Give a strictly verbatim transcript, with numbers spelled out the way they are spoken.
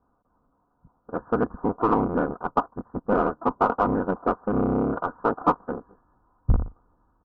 La sélection colombienne a participé à la Copa América féminine à cinq reprises.